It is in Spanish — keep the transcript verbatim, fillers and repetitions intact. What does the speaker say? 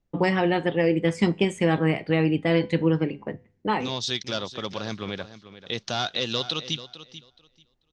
No puedes hablar de rehabilitación. ¿Quién se va a re- rehabilitar entre puros delincuentes? Nadie. No, sí, claro, pero por ejemplo, mira, está el otro tipo.